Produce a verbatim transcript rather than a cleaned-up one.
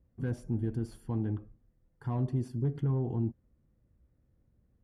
Westen wird es von den Countys Wicklow und